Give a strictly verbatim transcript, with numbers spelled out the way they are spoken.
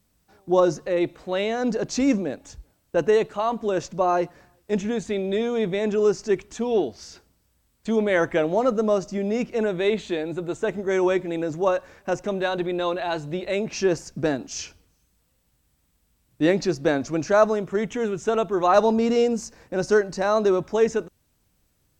was a planned achievement that they accomplished by introducing new evangelistic tools to America. And one of the most unique innovations of the Second Great Awakening is what has come down to be known as the anxious bench. The anxious bench. When traveling preachers would set up revival meetings in a certain town, they would place at